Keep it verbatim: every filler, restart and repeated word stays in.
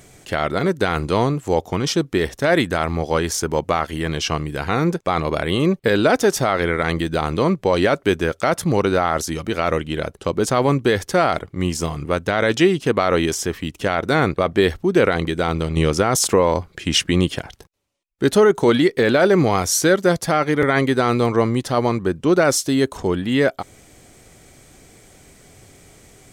کردن دندان واکنش بهتری در مقایسه با بقیه نشان می‌دهند، بنابراین علت تغییر رنگ دندان باید به دقت مورد ارزیابی قرار گیرد تا بتوان بهتر میزان و درجه‌ای که برای سفید کردن و بهبود رنگ دندان نیاز است را پیش بینی کرد. به طور کلی علل مؤثر در تغییر رنگ دندان را می‌توان به دو دسته کلی